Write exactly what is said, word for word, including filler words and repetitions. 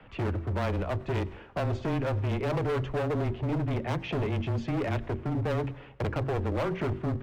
here to provide an update on the state of the Amador Tuolumne Community Action Agency, A T C A Food Bank, and a couple of the larger food